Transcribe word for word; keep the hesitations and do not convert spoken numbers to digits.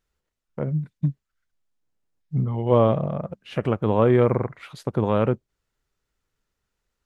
فاهم؟ اللي هو شكلك اتغير، شخصيتك اتغيرت.